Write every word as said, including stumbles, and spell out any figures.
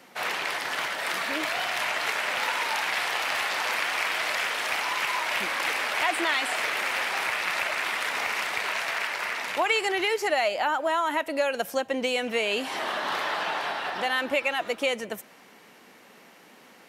That's nice. What are you going to do today? Uh, well, I have to go to the flippin' D M V. Then I'm picking up the kids at the